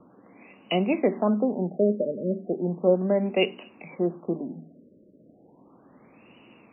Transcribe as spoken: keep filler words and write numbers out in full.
And this is something imposed on us to implement it hastily.